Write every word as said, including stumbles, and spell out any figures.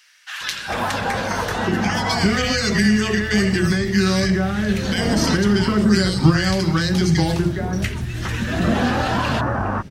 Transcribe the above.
Yeah, you can you make your own guys. They were stuck with that brown random balding guy.